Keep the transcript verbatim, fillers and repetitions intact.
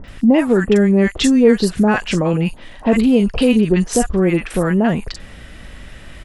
Never during their two years of matrimony had he and Katie been separated for a night.